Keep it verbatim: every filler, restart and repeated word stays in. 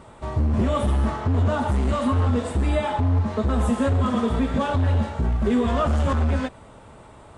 Dios total si Dios no me espía, total si Dios no me espía, igual no